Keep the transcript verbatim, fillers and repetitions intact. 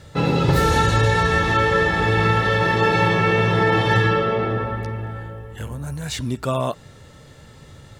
여러분 안녕하십니까.